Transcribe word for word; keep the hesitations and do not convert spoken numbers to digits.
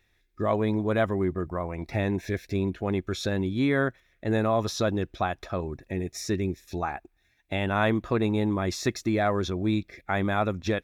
growing whatever we were growing, ten, fifteen, twenty percent a year. And then all of a sudden it plateaued and it's sitting flat. And I'm putting in my sixty hours a week. I'm out of jet